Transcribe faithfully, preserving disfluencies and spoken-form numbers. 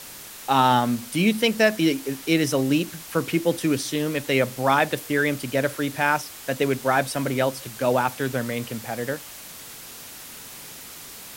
Um, do you think that the, it is a leap for people to assume if they have bribed Ethereum to get a free pass, that they would bribe somebody else to go after their main competitor?